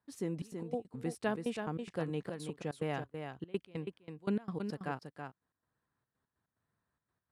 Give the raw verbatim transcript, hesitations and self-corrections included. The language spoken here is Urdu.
سندھی کو وسٹا میں شامل کرنے کا سوچا گیا لیکن وہ نہ ہو سکا